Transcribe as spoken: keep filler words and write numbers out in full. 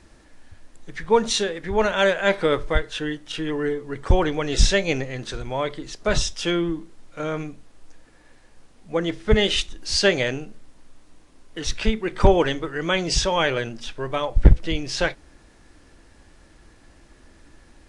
If you want to, if you want to add an echo effect to, to your re recording when you're singing into the mic, it's best to, um, when you've finished singing, is keep recording but remain silent for about fifteen seconds.